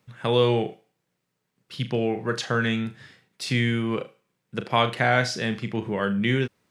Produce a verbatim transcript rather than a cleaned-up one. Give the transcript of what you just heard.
hello, people returning to the podcast and people who are new.